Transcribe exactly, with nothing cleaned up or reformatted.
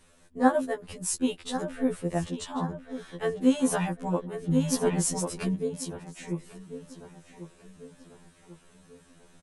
None of them can speak to the proof without a tongue, and these I have brought with me as witnesses to convince you of the truth.